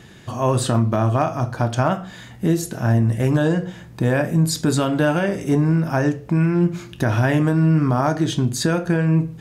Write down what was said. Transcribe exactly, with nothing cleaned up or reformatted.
Aus Shambhara Akatha ist ein Engel, der insbesondere in alten, geheimen, magischen Zirkeln